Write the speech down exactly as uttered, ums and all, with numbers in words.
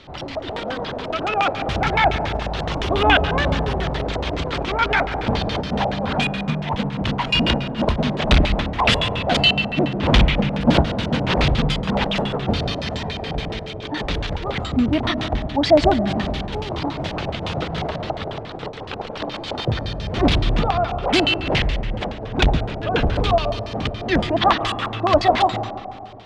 你别怕，我闪烁你们。别怕，和我上后。